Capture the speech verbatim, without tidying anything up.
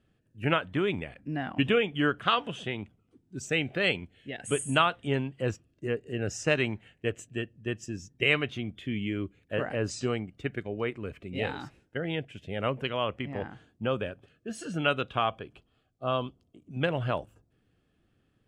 you're not doing that. No. You're doing, you're accomplishing the same thing. Yes. But not in as in a setting that's that that's as damaging to you as, as doing typical weightlifting yeah. is. Very interesting. And I don't think a lot of people yeah. know that. This is another topic. Um, mental health.